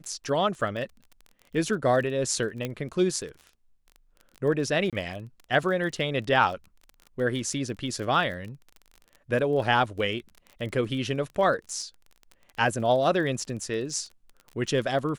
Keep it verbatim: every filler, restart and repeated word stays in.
insights drawn from it is regarded as certain and conclusive. Nor does any man ever entertain a doubt, where he sees a piece of iron, that it will have weight and cohesion of parts, as in all other instances which have ever